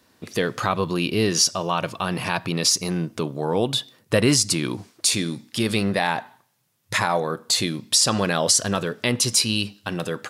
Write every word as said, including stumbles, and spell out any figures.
there probably is a lot of unhappiness in the world that is due to giving that power to someone else, another entity, another